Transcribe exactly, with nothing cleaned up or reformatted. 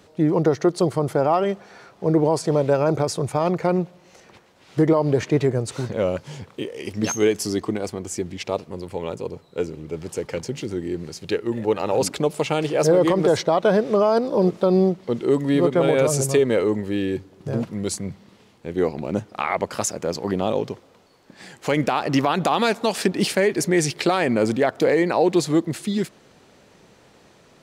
die Unterstützung von Ferrari und du brauchst jemanden, der reinpasst und fahren kann. Wir glauben, der steht hier ganz gut. Ja, ich, mich ja. würde jetzt zur Sekunde erstmal interessieren, wie startet man so ein Formel eins Auto? Also da wird es ja keinen Zündschlüssel geben. Es wird ja irgendwo einen An-Aus-Knopf wahrscheinlich erstmal ja, da geben. Da kommt der Starter hinten rein und dann Und irgendwie wird, wird man ja das System ja irgendwie ja. booten müssen. Ja, wie auch immer, ne? Aber krass, Alter, das Originalauto. Vor allem, da, die waren damals noch, finde ich, verhältnismäßig klein. Also die aktuellen Autos wirken viel